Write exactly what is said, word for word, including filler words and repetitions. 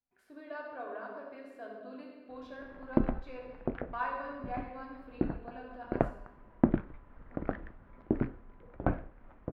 Maxvida प्रौढां खातीर संतुलित पोशण पूरक चेर by one get one free उपलब्ध आसा?